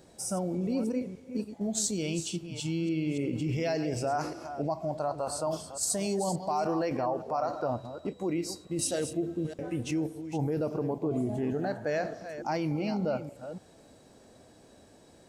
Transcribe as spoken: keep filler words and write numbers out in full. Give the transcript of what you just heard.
livre e consciente de, de realizar uma contratação sem o amparo legal para tanto. E por isso, o Ministério Público pediu, por meio da promotoria de Irunepé, a emenda